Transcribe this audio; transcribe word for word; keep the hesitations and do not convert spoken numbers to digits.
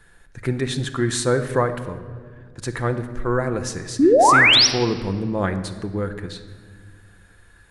The conditions grew so frightful that a kind of paralysis seemed to fall upon the minds of the workers.